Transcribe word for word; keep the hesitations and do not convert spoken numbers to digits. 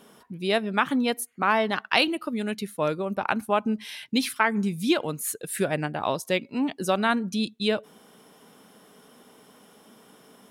wir, wir machen jetzt mal eine eigene Community-Folge und beantworten nicht Fragen, die wir uns füreinander ausdenken, sondern die ihr